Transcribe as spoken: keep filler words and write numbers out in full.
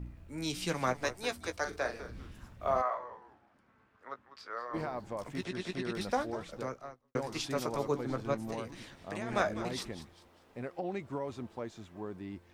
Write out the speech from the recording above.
не фирма «Однодневка» и так далее. Вот, две тысячи двадцатого года, номер двадцать три, прямо